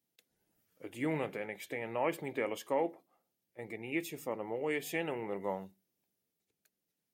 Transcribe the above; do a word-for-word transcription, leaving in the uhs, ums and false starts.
It jûnet en ik stean neist myn teleskoop en genietsje fan de moaie sinûndergong.